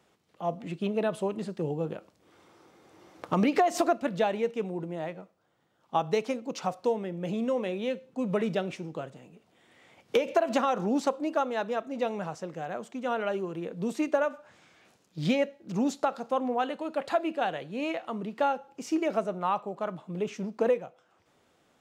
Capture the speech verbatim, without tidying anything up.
आप यकीन करें, आप सोच नहीं सकते होगा क्या। अमेरिका इस वक्त फिर जारियत के मूड में आएगा। आप देखेंगे कुछ हफ्तों में, महीनों में ये कोई बड़ी जंग शुरू कर जाएंगे। एक तरफ जहां रूस अपनी कामयाबियां अपनी जंग में हासिल कर रहा है, उसकी जहां लड़ाई हो रही है, दूसरी तरफ ये रूस ताकतवर ममालिक को इकट्ठा भी कर रहा है। ये अमेरिका इसीलिए गज़बनाक होकर हमले शुरू करेगा